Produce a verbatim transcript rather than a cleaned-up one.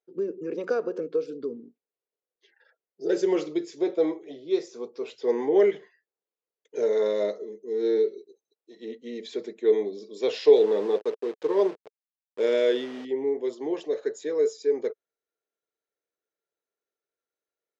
Вы наверняка об этом тоже думаете. Знаете, может быть, в этом есть вот то, что он моль, э, и, и все-таки он зашел на, на такой трон, э, и ему, возможно, хотелось всем доказать.